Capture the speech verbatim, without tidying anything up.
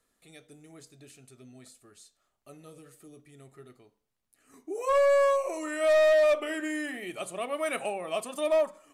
Looking at the newest addition to the Moistverse, another Filipino critical. Woo! Yeah, baby! That's what I've been waiting for! That's what it's all about!